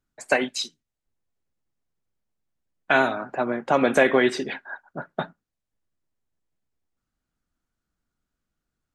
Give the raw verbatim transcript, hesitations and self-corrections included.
在一起。啊，他们他们再过一起。